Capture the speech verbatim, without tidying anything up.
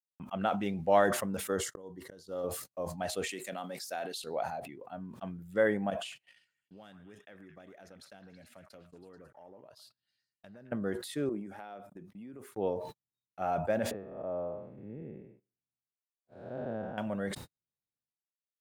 I'm not being barred from the first row because of, of my socioeconomic status or what have you. I'm I'm very much one with everybody as I'm standing in front of the Lord of all of us. And then number two, you have the beautiful uh, benefit. Uh, I'm when we're